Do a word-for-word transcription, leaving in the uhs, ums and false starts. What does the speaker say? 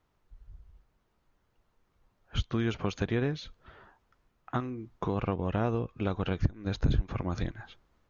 Estudios posteriores han corroborado la corrección de estas informaciones.